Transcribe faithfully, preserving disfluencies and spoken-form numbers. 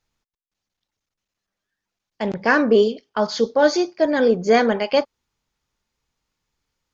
En canvi, el supòsit que analitzem en aquest